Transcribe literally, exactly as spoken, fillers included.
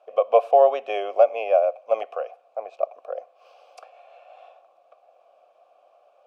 But before we do, let me uh, let me pray. Let me stop and pray.